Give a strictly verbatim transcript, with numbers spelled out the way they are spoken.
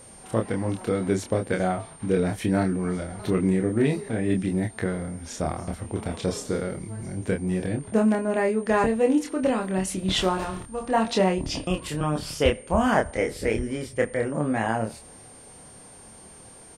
foarte mult dezbaterea de la finalul turnirului. E bine că s-a făcut această întâlnire. Doamna Nora Iuga, reveniți cu drag la Sighișoara. Vă place aici? Nici nu se poate să existe pe lumea asta